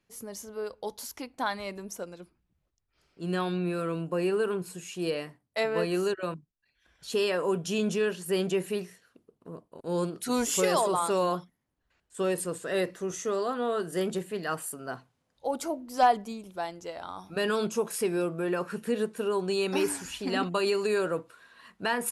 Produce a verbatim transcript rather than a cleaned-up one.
Sınırsız böyle otuz kırk tane yedim sanırım. İnanmıyorum. Bayılırım sushi'ye. Evet. Bayılırım. Şey o ginger, zencefil, o o Turşu soya olan mı? sosu, soya sosu. Evet, turşu olan o zencefil aslında. O çok güzel değil bence ya. Ben onu çok seviyorum. Böyle hıtır hıtır onu yemeyi sushi'yle bayılıyorum. Ben